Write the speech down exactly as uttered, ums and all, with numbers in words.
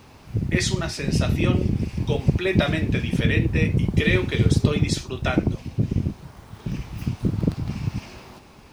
Es una sensación completamente diferente y creo que lo estoy disfrutando.